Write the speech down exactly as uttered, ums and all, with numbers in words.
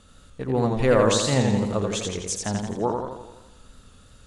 It will impair our standing with other states and the world.